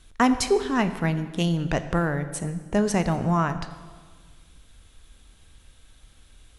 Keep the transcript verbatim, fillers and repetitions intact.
I'm too high for any game but birds, and those I don't want.